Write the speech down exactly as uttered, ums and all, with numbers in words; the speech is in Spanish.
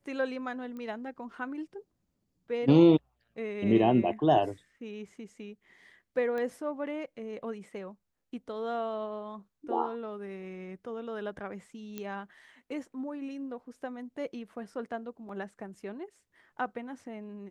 estilo Lin-Manuel Miranda con Hamilton, pero... Mm, eh, Miranda, claro. Sí, sí, sí. Pero es sobre eh, Odiseo y todo, todo wow. lo de, todo lo de la travesía. Es muy lindo justamente y fue soltando como las canciones apenas en,